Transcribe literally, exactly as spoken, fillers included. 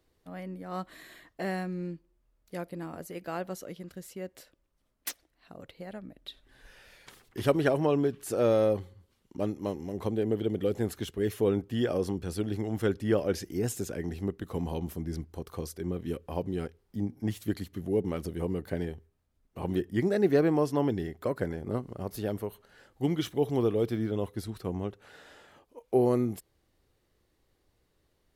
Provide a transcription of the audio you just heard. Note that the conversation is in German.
neuen Jahr. Ähm, ja, genau. Also egal, was euch interessiert, haut her damit. Ich habe mich auch mal mit, äh, man, man, man kommt ja immer wieder mit Leuten ins Gespräch, vor allem die aus dem persönlichen Umfeld, die ja als erstes eigentlich mitbekommen haben von diesem Podcast immer. Wir haben ja ihn nicht wirklich beworben, also wir haben ja keine, haben wir irgendeine Werbemaßnahme? Nee, gar keine. Ne? Er hat sich einfach rumgesprochen oder Leute, die danach gesucht haben halt. Und